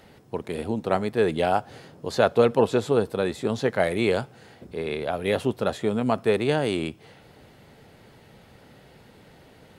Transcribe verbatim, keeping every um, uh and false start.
porque es un trámite de ya, o sea, todo el proceso de extradición se caería, eh, habría sustracción de materia y